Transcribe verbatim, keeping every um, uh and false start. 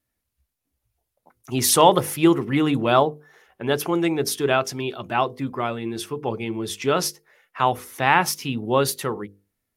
He saw the field really well, and that's one thing that stood out to me about Duke Riley in this football game was just how fast he was to react.